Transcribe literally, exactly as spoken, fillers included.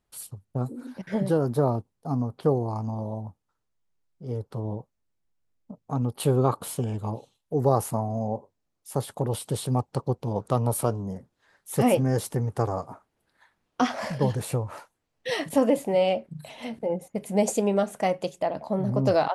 そうあじゃあ、じゃあ、あの、今日はあの、えっと、あの中学生がおばあさんを刺し殺してしまったことを旦那さんにはい。説明してみたらどうあ、でしょそうですね。うん説明してみます。帰ってきたら、こんう。うん、なことがあっ